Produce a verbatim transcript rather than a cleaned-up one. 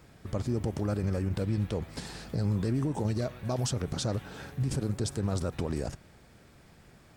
el Partido Popular en el Ayuntamiento de Vigo, y con ella vamos a repasar diferentes temas de actualidad.